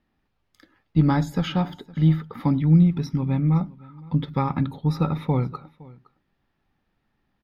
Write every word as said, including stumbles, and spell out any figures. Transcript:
Die Meisterschaft lief von Juni bis November und war ein großer Erfolg.